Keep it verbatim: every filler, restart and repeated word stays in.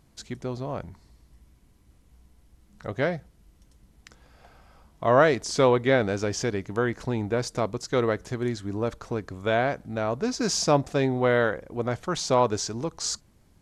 Let's keep those on. Okay. All right, so again, as I said, a very clean desktop. Let's go to activities. We left click that. Now this is something where when I first saw this, it looks